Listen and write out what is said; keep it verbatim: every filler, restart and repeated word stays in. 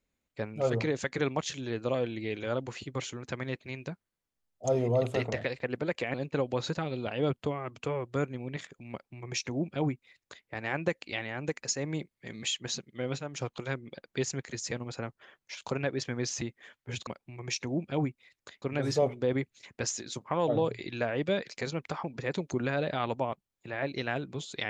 كان ايوه فاكر فاكر الماتش اللي درا اللي اللي غلبوا فيه برشلونة ثمانية اثنين ده. ايوه ايوه انت انت فاكره. خلي بالك، يعني انت لو بصيت على اللعيبه بتوع بتوع بايرن ميونخ، هم هم مش نجوم قوي. يعني عندك يعني عندك اسامي مش مش مثلا مش هتقارنها باسم كريستيانو مثلا، مش هتقارنها باسم ميسي، مش هتق- هم مش نجوم قوي، هتقارنها باسم بالظبط. مبابي. بس سبحان الله، ايوه اللعيبه الكاريزما بتاعهم بتاعتهم كلها لايقه على بعض. العيال العيال بص يعني.